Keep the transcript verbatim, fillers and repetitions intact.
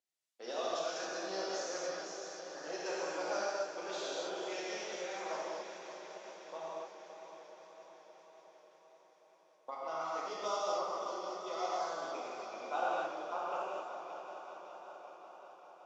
هي اه مش اخر الدنيا، بس هي حياتها كلها كل الشباب اللي فيها دي فيها ربنا. صح؟ فاحنا محتاجين بقى نروح نقول دي على حاجه كده. تعالى نتحرك